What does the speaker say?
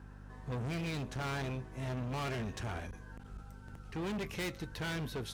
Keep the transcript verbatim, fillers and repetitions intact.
Bohemian time, and modern time. To indicate the times of